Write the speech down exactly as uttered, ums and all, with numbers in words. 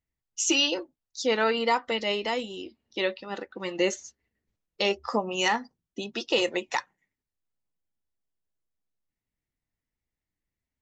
Sí, quiero ir a Pereira y quiero que me recomiendes eh, comida típica y rica.